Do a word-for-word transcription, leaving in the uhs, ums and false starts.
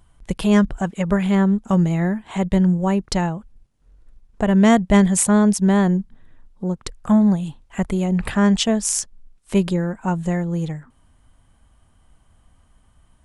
The camp of Ibrahim Omer had been wiped out, but Ahmed Ben Hassan's men looked only at the unconscious figure of their leader.